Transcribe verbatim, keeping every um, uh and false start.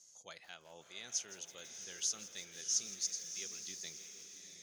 quite have all the answers, but there's something that seems to be able to do things